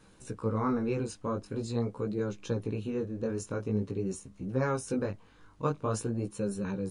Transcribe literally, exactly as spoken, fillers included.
Sa koronavirus potvrđen kod još četiri hiljade devetsto trideset dve osobe od posledica zaraze